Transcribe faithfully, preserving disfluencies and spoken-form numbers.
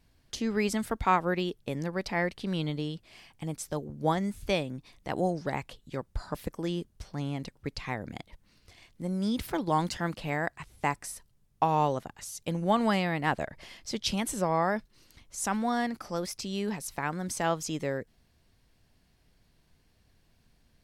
to reason for poverty in the retired community, and it's the one thing that will wreck your perfectly planned retirement. The need for long-term care affects all of us in one way or another. So chances are someone close to you has found themselves either